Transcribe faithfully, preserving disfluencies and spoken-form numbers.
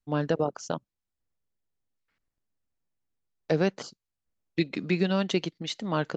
Normalde baksam. Evet, bir, gü- bir gün önce gitmiştim.